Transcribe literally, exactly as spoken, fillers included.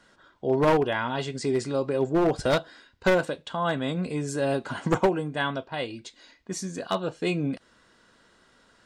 or roll down. As you can see, there's a little bit of water. Perfect timing is uh, kind of rolling down the page. This is the other thing.